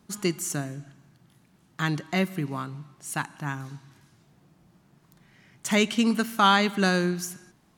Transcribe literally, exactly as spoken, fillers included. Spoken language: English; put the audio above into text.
did so, and everyone sat down. Taking the five loaves